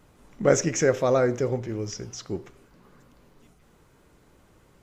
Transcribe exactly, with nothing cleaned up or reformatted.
Mas o que, que você ia falar? Eu interrompi você, desculpa.